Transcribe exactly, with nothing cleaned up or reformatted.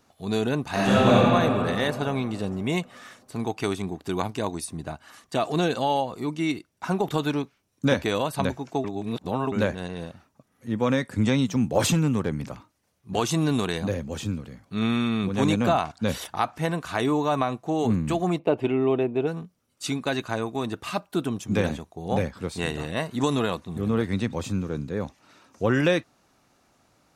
오늘은 반주와 평화의 노래 서정인 기자님이 선곡해 오신 곡들과 함께하고 있습니다. 자, 오늘 어, 여기 한 곡 더 들을게요. 네. 삼 부 끝곡. 네. 네. 이번에 굉장히 좀 멋있는 노래입니다. 멋있는 노래예요? 네, 멋있는 노래예요. 음, 보니까 네. 앞에는 가요가 많고 음. 조금 이따 들을 노래들은 지금까지 가요고 이제 팝도 좀 준비하셨고. 네, 네 그렇습니다. 예, 예. 이번 노래는 어떤 노래요? 이 노래 굉장히 멋있는 노래인데요. 원래